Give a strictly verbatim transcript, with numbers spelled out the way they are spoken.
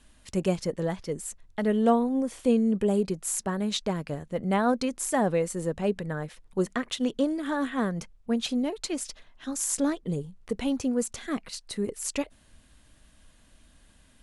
to get at the letters, and a long, thin-bladed Spanish dagger that now did service as a paper knife was actually in her hand when she noticed how slightly the painting was tacked to its stretch.